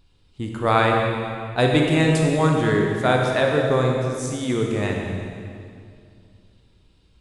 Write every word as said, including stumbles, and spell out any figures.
he cried. I began to wonder if I was ever going to see you again.